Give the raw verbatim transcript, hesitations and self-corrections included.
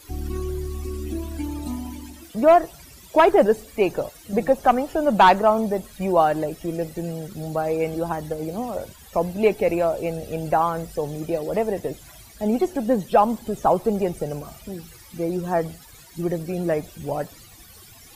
You're quite a risk taker, because coming from the background that you are, like you lived in Mumbai and you had the, you know, probably a career in, in dance or media, whatever it is, and you just took this jump to South Indian cinema, mm. where you had, you would have been like, what?